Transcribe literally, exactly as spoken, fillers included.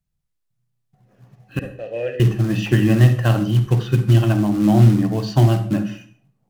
La parole est à Monsieur Lionel Tardy, pour soutenir l'amendement numéro cent vingt-neuf.